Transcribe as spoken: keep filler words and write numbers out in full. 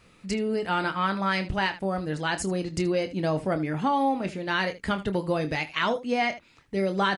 do it on an online platform. There's lots of ways to do it, you know, from your home. If you're not comfortable going back out yet, there are lots